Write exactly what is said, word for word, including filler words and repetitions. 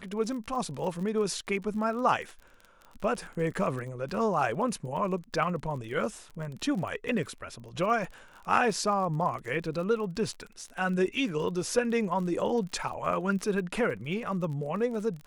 it was impossible for me to escape with my life. But, recovering a little, I once more looked down upon the earth, when, to my inexpressible joy, I saw Margate at a little distance, and the eagle descending on the old tower whence it had carried me on the morning of the